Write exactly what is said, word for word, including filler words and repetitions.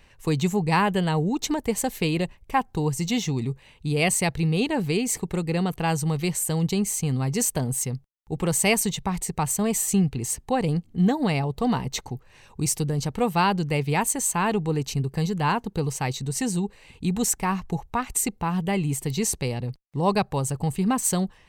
Foi divulgada na última terça-feira, quatorze de julho, e essa é a primeira vez que o programa traz uma versão de ensino à distância. O processo de participação é simples, porém não é automático. O estudante aprovado deve acessar o boletim do candidato pelo site do SISU e buscar por participar da lista de espera. Logo após a confirmação,